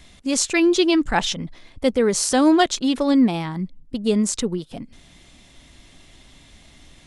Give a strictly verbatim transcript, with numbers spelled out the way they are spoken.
The estranging impression that there is so much evil in man begins to weaken.